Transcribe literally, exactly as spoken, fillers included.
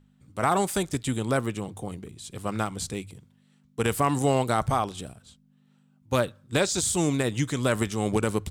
But I don't think that you can leverage on Coinbase, if I'm not mistaken. But if I'm wrong, I apologize. But let's assume that you can leverage on whatever